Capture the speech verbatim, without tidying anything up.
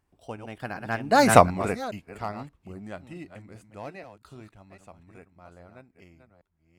คนในขณะนั้นได้สำเร็จอีกครั้งเหมือนอย่างที่ เอ็ม เอส ดอส เนี่ยเคยทำมาสำเร็จมาแล้วนั่นเอง